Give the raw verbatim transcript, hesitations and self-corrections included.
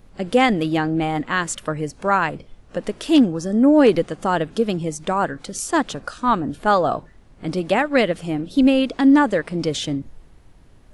Again the young man asked for his bride, but the king was annoyed at the thought of giving his daughter to such a common fellow, and to get rid of him he made another condition.